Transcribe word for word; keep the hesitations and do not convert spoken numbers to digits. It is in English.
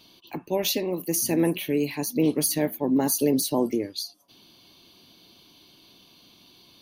A portion of the cemetery has been reserved for Muslim soldiers.